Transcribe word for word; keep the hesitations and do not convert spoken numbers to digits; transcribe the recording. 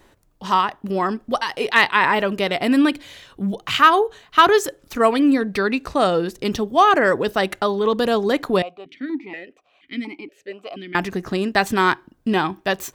hot, warm. I, I I don't get it. And then like how how does throwing your dirty clothes into water with like a little bit of liquid detergent and then it spins it and they're magically clean? That's not, no, that's